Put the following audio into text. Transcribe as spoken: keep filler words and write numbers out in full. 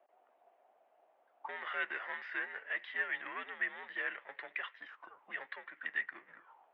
Conrad Hansen acquiert une renommée mondiale en tant qu'artiste et en tant que pédagogue.